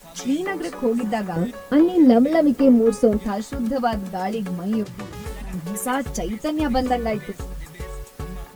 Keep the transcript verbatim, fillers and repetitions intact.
ಶ್ರೀನಗರಕ್ಕೆ ಹೋಗಿದ್ದಾಗ ಅಲ್ಲಿ ಲವಲವಿಕೆ ಮೂಡ್ಸೋಂತ ಶುದ್ಧವಾದ ಗಾಳಿಗೆ ಮೈಯೊಬ್ಬಿ ಹೊಸ ಚೈತನ್ಯ ಬಂದಂಗಾಯ್ತು.